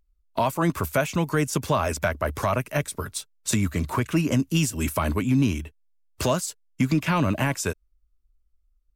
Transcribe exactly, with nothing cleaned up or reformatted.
Offering professional-grade supplies backed by product experts so you can quickly and easily find what you need. Plus, you can count on access.